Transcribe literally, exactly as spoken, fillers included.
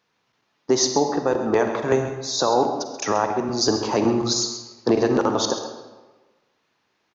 They spoke about Mercury, salt, dragons and kings, and he didn't understand.